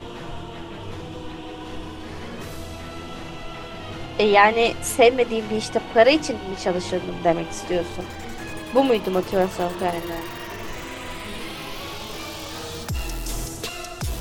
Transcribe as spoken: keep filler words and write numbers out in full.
E yani sevmediğim bir işte para için mi çalışırdım demek istiyorsun? Bu muydu motivasyon kaynağı?